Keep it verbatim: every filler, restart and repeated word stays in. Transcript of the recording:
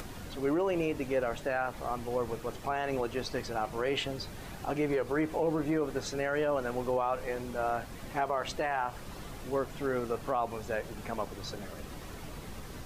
So we really need to get our staff on board with what's planning, logistics, and operations. I'll give you a brief overview of the scenario, and then we'll go out and uh, have our staff work through the problems that we can come up with a scenario.